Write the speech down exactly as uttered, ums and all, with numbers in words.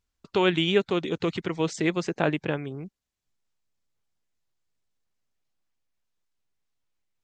Eu tô ali, eu tô, eu tô aqui pra você, você tá ali pra mim.